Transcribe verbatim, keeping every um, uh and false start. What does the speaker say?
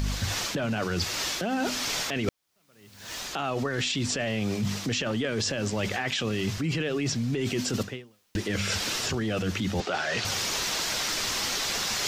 no, not Rose. Uh, anyway, uh, where she's saying Michelle Yeoh says like, actually, we could at least make it to the payload if three other people die.